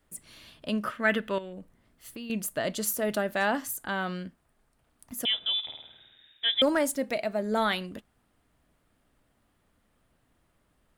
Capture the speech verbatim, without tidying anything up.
incredible foods that are just so diverse. Um, so almost a bit of a line